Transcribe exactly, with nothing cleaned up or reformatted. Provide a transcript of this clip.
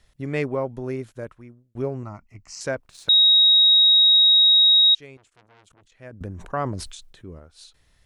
You may well believe that we will not accept such exchange for those which had been promised to us.